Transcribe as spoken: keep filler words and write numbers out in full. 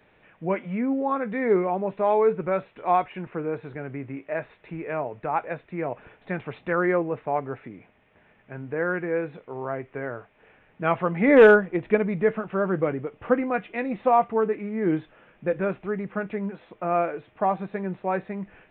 What you want to do, almost always the best option for this is going to be the S T L. .stl stands for stereolithography. And there it is right there. Now from here, it's going to be different for everybody, but pretty much any software that you use that does three D printing, uh, processing and slicing,